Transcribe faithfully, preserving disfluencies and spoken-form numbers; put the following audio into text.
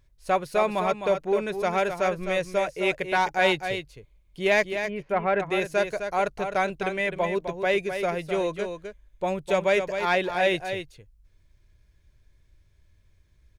सबसँ महत्वपूर्ण शहरसभमे सँ एकटा अछि, किएक ई शहर देशक अर्थतन्त्रमे बहुत पैघ सहयोग पहुँचबैत आयल अछि।